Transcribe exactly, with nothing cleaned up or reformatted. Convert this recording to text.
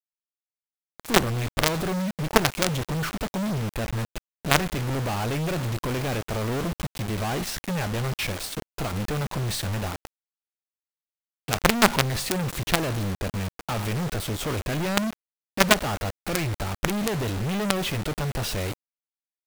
Furono i prodromi di quella che oggi è conosciuta come Internet, la rete globale in grado di collegare tra loro tutti i device che ne abbiano accesso tramite una connessione dati. La prima connessione ufficiale ad Internet, avvenuta sul suolo italiano, è datata trenta aprile del millenovecentottantasei